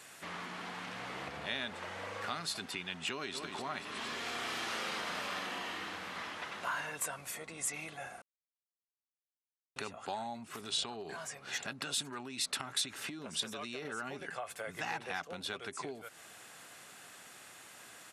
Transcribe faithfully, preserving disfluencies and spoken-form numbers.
And Konstantin enjoys the quiet. Balsam für die Seele. A balm for the soul. That doesn't release toxic fumes into the air either. That happens at the coal.